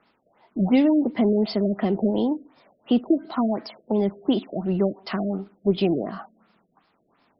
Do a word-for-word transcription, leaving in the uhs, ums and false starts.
During the Peninsula Campaign, he took part in the Siege of Yorktown, Virginia.